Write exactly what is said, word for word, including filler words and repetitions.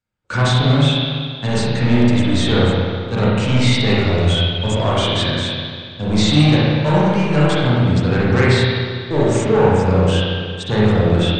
customers, and it's the communities we serve that are key stakeholders of our success. And we see that only those companies that embrace all four of those stakeholders